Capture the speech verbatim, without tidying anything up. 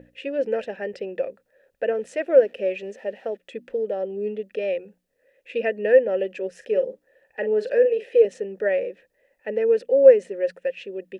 She was not a hunting dog, but on several occasions had helped to pull down wounded game. She had no knowledge or skill, and was only fierce and brave, and there was always the risk that she would be